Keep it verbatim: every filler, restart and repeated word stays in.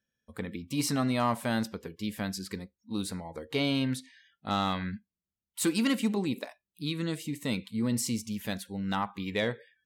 going to be decent on the offense, but their defense is going to lose them all their games. Um, so even if you believe that, even if you think U N C's defense will not be there,